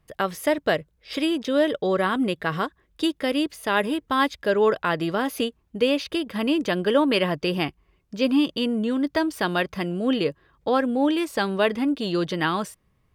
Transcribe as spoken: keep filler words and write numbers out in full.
अवसर पर श्री जुएल ओराम ने कहा कि करीब साढ़े पाँच करोड़ आदिवासी देश के घने जंगलों में रहते हैं, जिन्हें इन न्यूनतम समर्थन मूल्य और मूल्य संवर्द्धन की योजनाओं